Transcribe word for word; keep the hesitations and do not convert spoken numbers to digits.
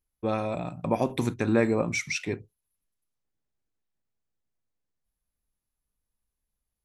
ب- بحطه في التلاجة بقى، مش مشكلة.